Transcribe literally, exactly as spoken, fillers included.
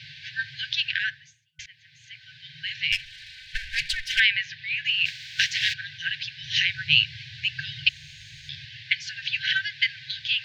We're looking at the seasons of cyclical living. The winter time is really a time when a lot of people hibernate. They go in. And so if you haven't been looking